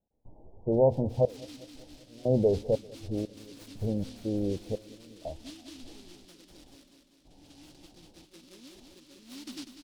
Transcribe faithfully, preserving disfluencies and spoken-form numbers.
He wasn't hurt. Neighbor said he came to kill us.